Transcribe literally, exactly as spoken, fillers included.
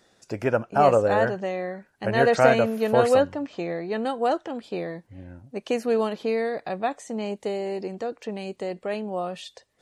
to get them out yes, of there. out of there. And, and now they're saying, you're not welcome them. here. You're not welcome here. Yeah. The kids we want here are vaccinated, indoctrinated, brainwashed.